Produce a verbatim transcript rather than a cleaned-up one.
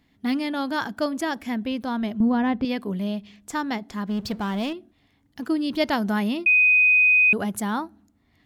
နိုင်ငံတော်ကအကုန်ကြခံပေးသွားမဲ့မူဝါဒတစ်ရပ်ကိုလည်းချမှတ်ထားပြီးဖြစ်ပါတယ်။အကူအညီပြတ်တောက်သွားရင်လိုအပ်ကြောင်း